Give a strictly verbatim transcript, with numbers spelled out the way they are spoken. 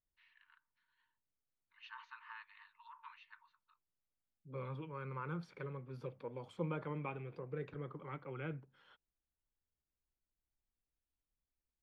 مش احسن حاجه يعني، الغربه مش حلوه صدق. مظبوط، انا مع نفس كلامك بالظبط والله، خصوصا بقى كمان بعد ما ربنا يكرمك يبقى معاك اولاد.